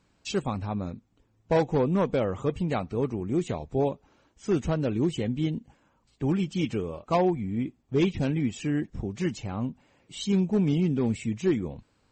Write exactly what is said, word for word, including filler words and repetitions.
释放他们，包括诺贝尔和平奖得主刘晓波、四川的刘贤斌、独立记者高瑜、维权律师蒲志强、新公民运动许志勇。